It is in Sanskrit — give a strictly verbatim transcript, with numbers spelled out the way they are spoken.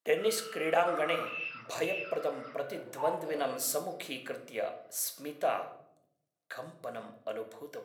टेन्निस् क्रीडाङ्गणे भयप्रदं प्रतिद्वन्द्विनं सम्मुखीकृत्य स्मिता कम्पनम् अनुभूतवती।